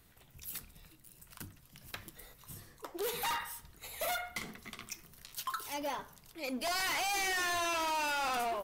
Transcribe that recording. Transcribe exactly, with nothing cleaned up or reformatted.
I go. And go. Ew!